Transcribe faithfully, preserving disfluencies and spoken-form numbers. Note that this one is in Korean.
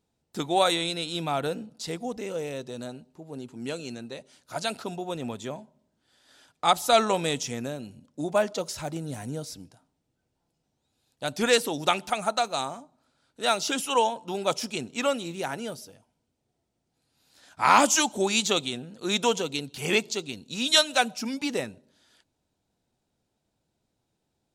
드고와 여인의 이 말은 재고되어야 되는 부분이 분명히 있는데 가장 큰 부분이 뭐죠? 압살롬의 죄는 우발적 살인이 아니었습니다. 그냥 들에서 우당탕 하다가 그냥 실수로 누군가 죽인 이런 일이 아니었어요. 아주 고의적인, 의도적인, 계획적인 이 년간 준비된